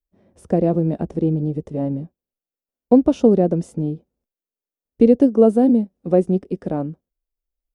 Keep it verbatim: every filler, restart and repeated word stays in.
с корявыми от времени ветвями. Он пошел рядом с ней. Перед их глазами возник экран.